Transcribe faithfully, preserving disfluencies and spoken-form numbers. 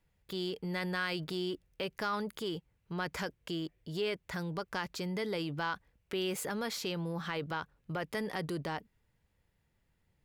ꯀꯤ ꯅꯅꯥꯏꯒꯤ ꯑꯦꯀꯥꯎꯟꯠꯀꯤ ꯃꯊꯛꯀꯤ ꯌꯦꯠ ꯊꯪꯕ ꯀꯥꯆꯤꯟꯗ ꯂꯩꯕ ꯄꯦꯖ ꯑꯃ ꯁꯦꯝꯃꯨ ꯍꯥꯏꯕ ꯕꯇꯟ ꯑꯗꯨꯗ